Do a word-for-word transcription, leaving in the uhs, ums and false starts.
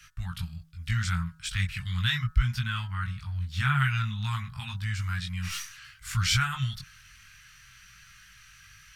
portal duurzaam ondernemen punt n l, waar hij al jarenlang alle duurzaamheidsnieuws verzamelt.